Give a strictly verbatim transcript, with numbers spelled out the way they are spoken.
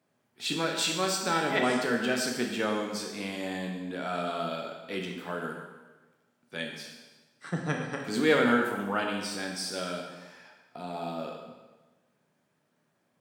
She must. She must not have yes. liked our Jessica Jones and uh, Agent Carter things, because we haven't heard from Rennie since uh, uh,